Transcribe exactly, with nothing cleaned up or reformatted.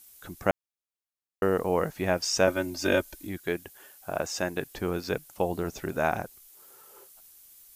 compressor, or if you have seven zip, you could uh, send it to a zip folder through that.